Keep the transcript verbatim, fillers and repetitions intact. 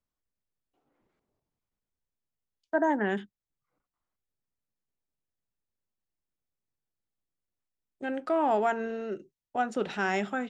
ก็ได้นะงั้นก็วันวันสุดท้ายค่อย